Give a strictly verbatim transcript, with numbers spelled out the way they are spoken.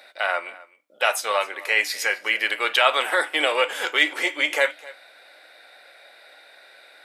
Um, that's no longer the case. She said, we did a good job on her, you know, we, we, we kept...